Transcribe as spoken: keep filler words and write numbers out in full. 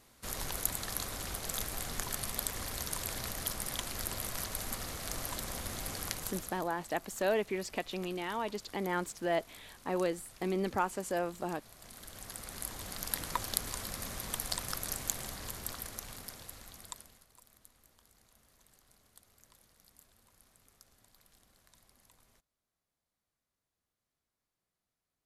Since my last episode, if you're just catching me now, I just announced that I was, I'm in the process of uh,